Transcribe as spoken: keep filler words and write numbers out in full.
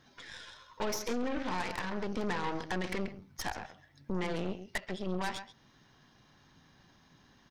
Oes unrhyw rai am fynd i mewn yn y gyntaf, neu ydych chi'n well?